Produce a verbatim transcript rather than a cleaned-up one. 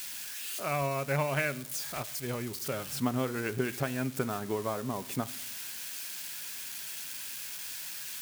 Ja, det har hänt att vi har gjort det. Så man hör hur tangenterna går varma och knappt.